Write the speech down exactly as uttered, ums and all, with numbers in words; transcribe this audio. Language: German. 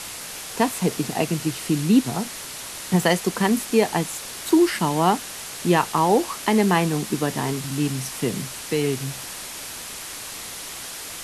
Das hätte ich eigentlich viel lieber. Das heißt, du kannst dir als Zuschauer ja auch eine Meinung über deinen Lebensfilm bilden.